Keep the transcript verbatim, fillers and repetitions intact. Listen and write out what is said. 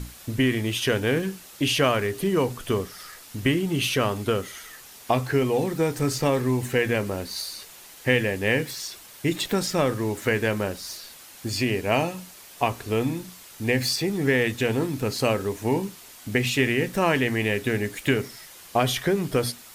Bir nişanı, işareti yoktur. Bir nişandır. Akıl orada tasarruf edemez. Hele nefs hiç tasarruf edemez. Zira aklın, nefsin ve canın tasarrufu beşeriyet alemine dönüktür. Aşkın tas